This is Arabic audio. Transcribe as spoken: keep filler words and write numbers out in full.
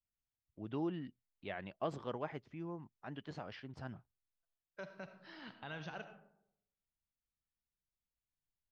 ودول يعني اصغر واحد فيهم عنده تسعة وعشرين سنة. انا مش عارف.